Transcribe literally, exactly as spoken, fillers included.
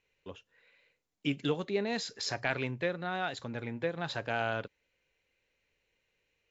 Y luego tienes sacar linterna, esconder linterna, sacar